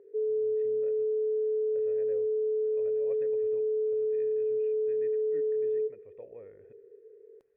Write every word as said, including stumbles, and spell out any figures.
i en time. Altså, altså han er jo, og han er også nem at forstå. Altså det, jeg synes, det er lidt ynk, hvis ikke man forstår, øh,